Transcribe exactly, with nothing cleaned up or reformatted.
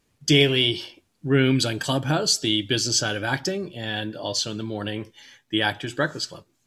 daily rooms on Clubhouse, the business side of acting, and also in the morning, the Actors Breakfast Club.